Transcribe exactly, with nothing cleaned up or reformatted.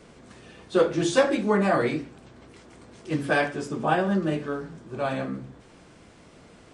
So Giuseppe Guarneri, in fact, is the violin maker that I am